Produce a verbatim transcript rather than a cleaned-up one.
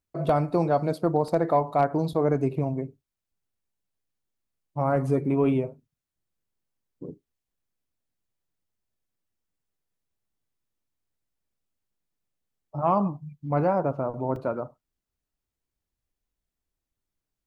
आप जानते होंगे, आपने इस पे बहुत सारे कार्टून्स वगैरह देखे होंगे। हाँ एग्जैक्टली वही है। हाँ, मजा आता था बहुत ज्यादा।